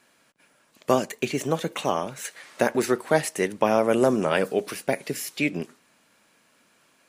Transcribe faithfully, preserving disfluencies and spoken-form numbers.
But it is not a class that was requested by our alumni or prospective student.